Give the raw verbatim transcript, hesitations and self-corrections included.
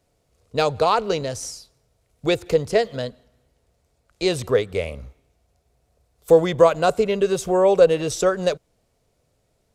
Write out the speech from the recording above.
Now, godliness with contentment is great gain. For we brought nothing into this world, and it is certain that